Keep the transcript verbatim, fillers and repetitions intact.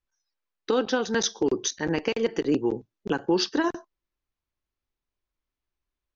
Tots els nascuts en aquella tribu lacustre